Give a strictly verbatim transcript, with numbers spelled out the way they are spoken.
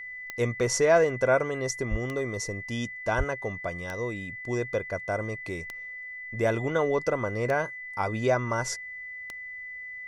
Empecé a adentrarme en este mundo y me sentí tan acompañado y pude percatarme que de alguna u otra manera había más